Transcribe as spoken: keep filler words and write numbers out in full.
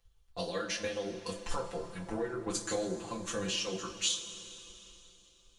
A large mantle of purple embroidered with gold hung from his shoulders.